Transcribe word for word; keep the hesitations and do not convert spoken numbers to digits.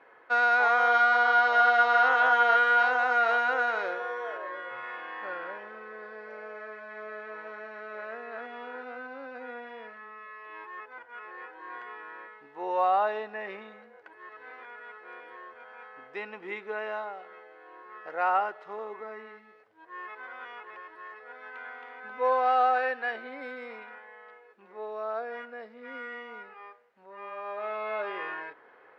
वो आए नहीं, दिन भी गया रात हो गई। वो आए नहीं, वो आए नहीं, वो आए नहीं।